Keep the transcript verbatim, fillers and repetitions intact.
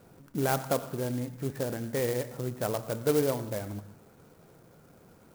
Laptops కానీ చూసారంటే అవి చాలా పెద్దవిగా ఉంటాయి అన్నమాట.